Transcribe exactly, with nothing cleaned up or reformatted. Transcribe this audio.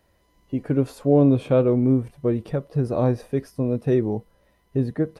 He could have sworn the shadow moved, but he kept his eyes fixed on the table. His grip